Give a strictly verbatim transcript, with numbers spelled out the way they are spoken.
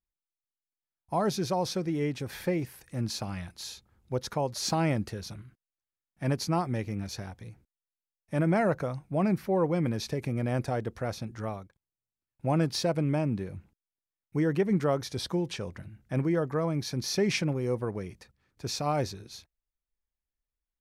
Ours is also the age of faith in science, what's called scientism, and it's not making us happy. In America, one in four women is taking an antidepressant drug. One in seven men do. We are giving drugs to school children, and we are growing sensationally overweight, to sizes